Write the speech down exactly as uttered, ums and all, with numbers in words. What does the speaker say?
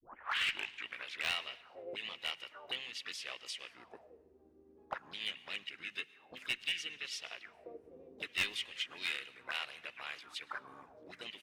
Surge o Grasgala, em uma data tão especial da sua vida. A minha mãe querida, um feliz aniversário. Que Deus continue a iluminar ainda mais o seu caminho, lhe dando